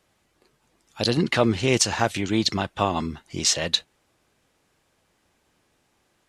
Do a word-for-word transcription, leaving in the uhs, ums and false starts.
“I didn't come here to have you read my palm,” he said.